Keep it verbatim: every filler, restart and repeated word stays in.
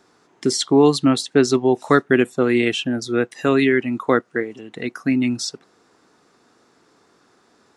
The school's most visible corporate affiliation is with Hilliard Incorporated, a cleaning supplier.